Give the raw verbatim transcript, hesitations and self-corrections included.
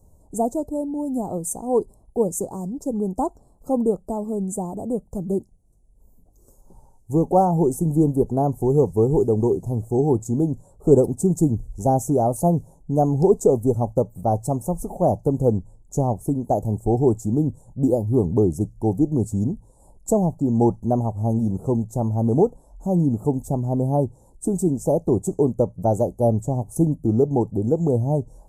Giá cho thuê mua nhà ở xã hội của dự án trên nguyên tắc không được cao hơn giá đã được thẩm định. Vừa qua, Hội Sinh viên Việt Nam phối hợp với Hội đồng đội thành phố Hồ Chí Minh khởi động chương trình Gia sư áo xanh nhằm hỗ trợ việc học tập và chăm sóc sức khỏe tâm thần cho học sinh tại thành phố Hồ Chí Minh bị ảnh hưởng bởi dịch covid mười chín. Trong học kỳ một năm học hai nghìn không trăm hai mươi mốt hai nghìn không trăm hai mươi hai, chương trình sẽ tổ chức ôn tập và dạy kèm cho học sinh từ lớp một đến lớp mười hai